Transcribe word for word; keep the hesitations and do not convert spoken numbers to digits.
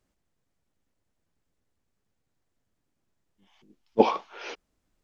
너,